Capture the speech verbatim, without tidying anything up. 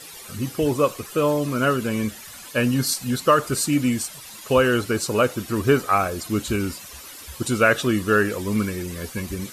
He pulls up the film and everything, and and you you start to see these players they selected through his eyes, which is which is actually very illuminating, I think. And